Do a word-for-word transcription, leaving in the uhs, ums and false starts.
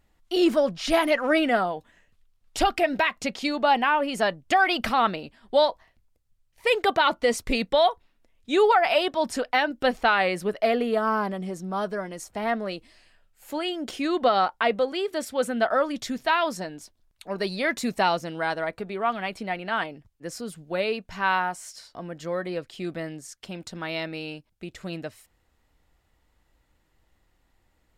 Evil Janet Reno took him back to Cuba. Now he's a dirty commie. Well, think about this, people. You were able to empathize with Elian and his mother and his family fleeing Cuba. I believe this was in the early two thousands, or the year two thousand, rather. I could be wrong, or nineteen ninety-nine. This was way past a majority of Cubans came to Miami between the